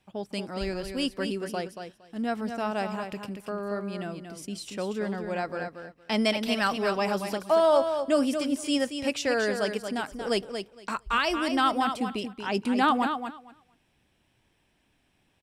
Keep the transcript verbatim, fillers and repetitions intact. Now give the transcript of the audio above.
whole thing whole earlier, thing this, earlier week, this week where he was, where he was like, I never, never thought I'd have, have to confirm, you know, you know deceased children, children or whatever. or whatever. And then and it came then out where the White House was like, oh, no, he no, didn't see the see pictures. pictures. Like, it's like, not, it's not, like, like, I, I would not want to be, I do not want